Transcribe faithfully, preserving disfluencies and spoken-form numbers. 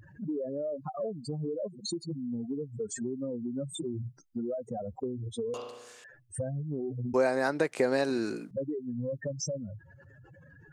يعني حقهم صح، ولا فرصتهم موجوده في برشلونه وبينافسوا دلوقتي على كل البطولات، فاهم؟ ويعني عندك كمال بادئ من هو كام سنه